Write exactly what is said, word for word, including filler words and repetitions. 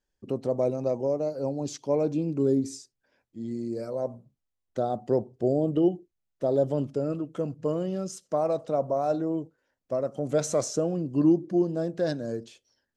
eu estou trabalhando agora é uma escola de inglês e ela está propondo, está levantando campanhas para trabalho, para conversação em grupo na internet.